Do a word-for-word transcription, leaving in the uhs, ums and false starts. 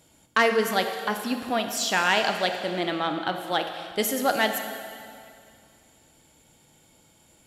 I was like a few points shy of like the minimum of like, this is what meds